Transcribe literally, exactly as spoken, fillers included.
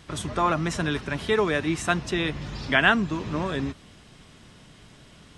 Resultado de las mesas en el extranjero, Beatriz Sánchez ganando, ¿no? En